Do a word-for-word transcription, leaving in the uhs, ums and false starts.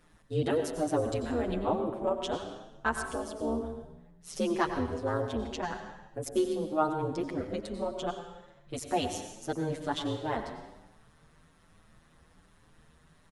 You don't suppose I would do her any wrong, Roger? Asked Osborne, sitting up in his lounging chair and speaking rather indignantly to Roger, his face suddenly flushing red.